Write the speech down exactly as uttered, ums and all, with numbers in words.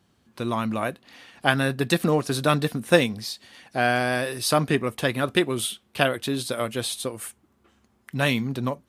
the limelight, and uh, the different authors have done different things. Uh, some people have taken other people's characters that are just sort of named and not